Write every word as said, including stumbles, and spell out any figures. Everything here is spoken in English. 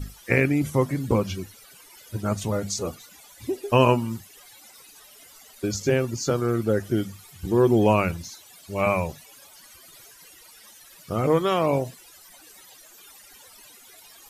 any fucking budget, and that's why it sucks. um, they stand at the center that could blur the lines. Wow. I don't know.